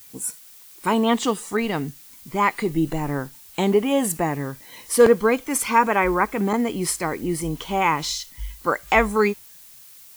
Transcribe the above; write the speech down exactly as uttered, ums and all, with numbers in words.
Financial freedom, that could be better. And it is better. So to break this habit, I recommend that you start using cash for every